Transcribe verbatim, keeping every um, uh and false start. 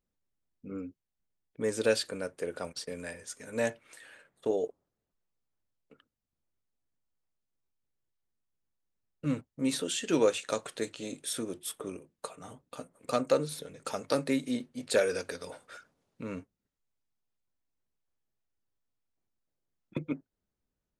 うん。珍しくなってるかもしれないですけどね。そう。うん。味噌汁は比較的すぐ作るかな。か、簡単ですよね。簡単って言い、言っちゃあれだけど。うん。